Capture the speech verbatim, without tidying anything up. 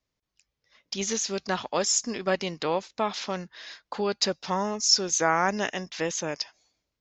Dieses wird nach Osten über den Dorfbach von Courtepin-sur-Saane entwässert.